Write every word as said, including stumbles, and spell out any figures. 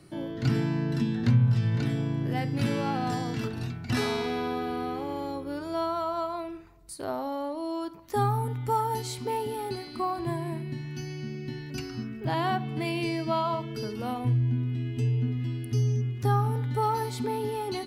Let me walk all alone. So don't push me in a corner. Let me walk alone.